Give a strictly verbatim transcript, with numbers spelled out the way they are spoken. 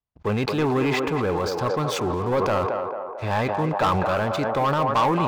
कंपनीतले वरिश्ठ वेवस्थापन सोडून वता हें आयकून कामगारांची तोंडां बावलीं.